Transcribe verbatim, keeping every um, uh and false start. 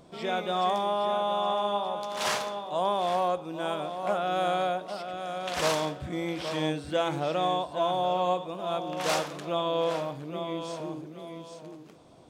جدا آب نه اشک با پیش زهرا آب هم در راه نیست.